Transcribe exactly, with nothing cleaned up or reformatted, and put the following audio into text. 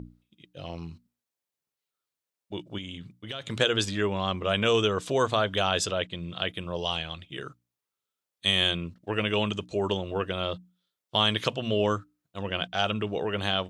Um, we we got competitive as the year went on, but I know there are four or five guys that I can I can rely on here, and we're gonna go into the portal and we're gonna find a couple more, and we're gonna add them to what we're gonna have